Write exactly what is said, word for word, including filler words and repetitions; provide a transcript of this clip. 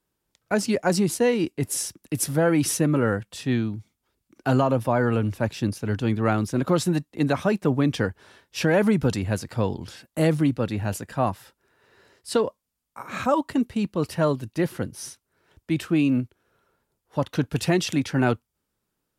As you as you say, it's it's very similar to a lot of viral infections that are doing the rounds. And of course, in the in the height of winter, sure, everybody has a cold. Everybody has a cough. So how can people tell the difference between what could potentially turn out